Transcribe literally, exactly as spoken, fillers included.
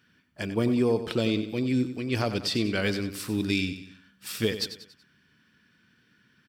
And when you're playing, when you when you have a team that isn't fully fit,